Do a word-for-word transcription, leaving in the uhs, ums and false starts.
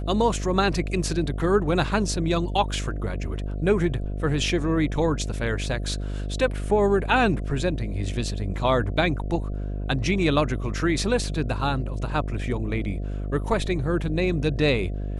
A most romantic incident occurred when a handsome young Oxford graduate, noted for his chivalry towards the fair sex, stepped forward and, presenting his visiting card, bank book, and genealogical tree, solicited the hand of the hapless young lady, requesting her to name the day